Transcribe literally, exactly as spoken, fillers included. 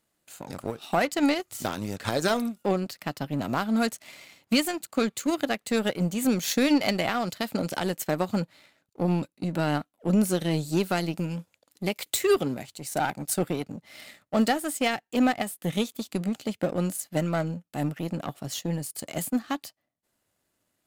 Jawohl. Heute mit Daniel Kaiser und Katharina Marenholz. Wir sind Kulturredakteure in diesem schönen N D R und treffen uns alle zwei Wochen, um über unsere jeweiligen Lektüren, möchte ich sagen, zu reden. Und das ist ja immer erst richtig gemütlich bei uns, wenn man beim Reden auch was Schönes zu essen hat.